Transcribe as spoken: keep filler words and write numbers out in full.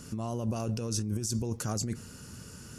I'm all about those invisible cosmic